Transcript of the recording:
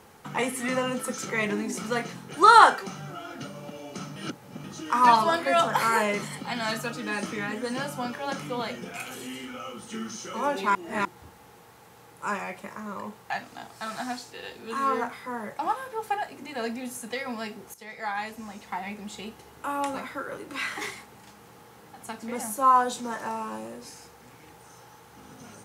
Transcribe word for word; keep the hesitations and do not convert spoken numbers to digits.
I used to do that in sixth grade, and they used to be like, look! Oh, there's one girl. My eyes. I know, it's such a bad for your eyes, but there's one girl that's still like. I want to try. Yeah. I, I can't. Ow. I don't know. I don't know how she did it. It was oh, weird. That hurt. I wonder if people find out you can do that. Like, you just sit there and like stare at your eyes and like try to make them shake. Oh, like, that hurt really bad. That sucks for you. Massage my eyes.